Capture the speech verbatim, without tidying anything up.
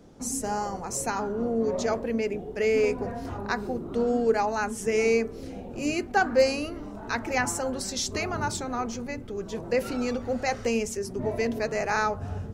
A saúde, ao primeiro emprego, à cultura, ao lazer e também a criação do Sistema Nacional de Juventude, definindo competências do governo federal,